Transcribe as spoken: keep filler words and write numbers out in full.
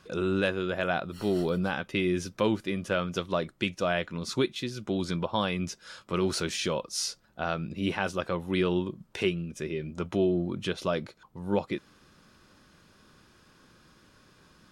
leather the hell out of the ball, and that appears both in terms of like big diagonal switches, balls in behind, but also shots. Um, he has like a real ping to him. The ball just like rocket.